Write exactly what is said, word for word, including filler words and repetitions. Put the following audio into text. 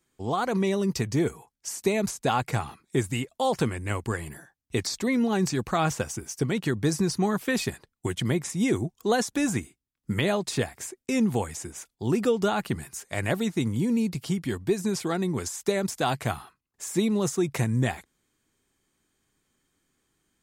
A lot of mailing to do. Stamps dot com is the ultimate no-brainer. It streamlines your processes to make your business more efficient, which makes you less busy. Mail checks, invoices, legal documents, and everything you need to keep your business running with Stamps dot com. Seamlessly connect.